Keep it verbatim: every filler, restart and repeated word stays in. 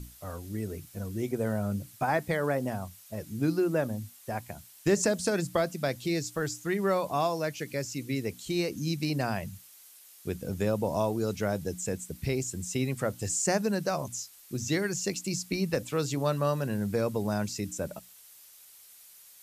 are really in a league of their own. Buy a pair right now at lululemon dot com. This episode is brought to you by Kia's first three-row all-electric S U V, the Kia E V nine, with available all-wheel drive that sets the pace and seating for up to seven adults, with zero to sixty speed that throws you one moment and available lounge seats that